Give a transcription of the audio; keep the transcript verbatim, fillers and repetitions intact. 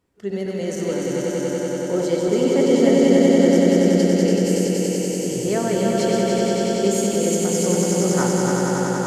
Primeiro mês do ano. Hoje é trinta de janeiro de dois mil e vinte e três. E realmente esse mês passou muito rápido.